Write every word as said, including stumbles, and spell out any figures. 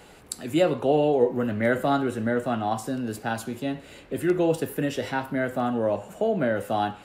if you have a goal or run a marathon, there was a marathon in Austin this past weekend. If your goal is to finish a half marathon or a whole marathon,